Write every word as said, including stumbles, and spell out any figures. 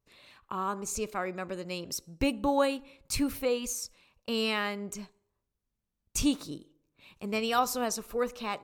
Uh, let me see if I remember the names. Big Boy, Two-Face, and Tiki. And then he also has a fourth cat